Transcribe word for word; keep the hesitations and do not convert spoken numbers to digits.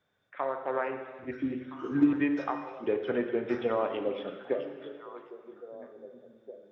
characterize cities leading up to the twenty twenty general election?